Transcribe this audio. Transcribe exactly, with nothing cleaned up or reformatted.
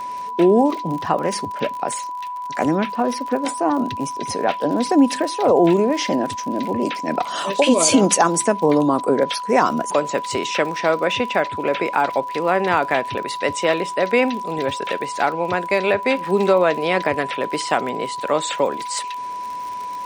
ორ უმთავრეს უფლებას. აკადემიურ თავისუფლებას და ინსტიტუციურ ავტონომიას და მითხრეს, რომ ორივე შენარჩუნებული იქნება. ოცი წამს და ბოლო მაკვირვებს ქვია ამას. კონცეფციის შემუშავებაში ჩართულები არ ყოფილან განათლების სპეციალისტები, უნივერსიტეტების წარმომადგენლები, ბუნდოვანია განათლების სამინისტროს როლიც.